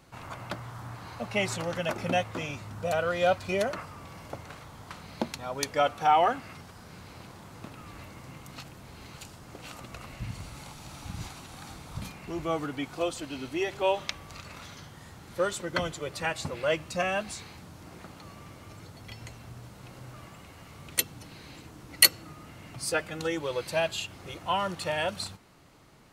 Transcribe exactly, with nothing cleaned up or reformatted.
Okay, so we're going to connect the battery up here. Now we've got power. Move over to be closer to the vehicle. First, we're going to attach the leg tabs. Secondly, we'll attach the arm tabs.